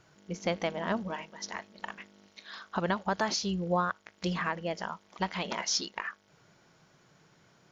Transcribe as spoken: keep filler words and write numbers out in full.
listen 때문에 뭐라 이거 스타트입니다. 하면 와다시와 리하리가 저 라칸야시가